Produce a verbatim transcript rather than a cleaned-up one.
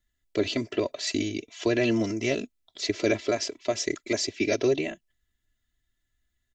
Por ejemplo, si fuera el mundial, si fuera flas- fase clasificatoria,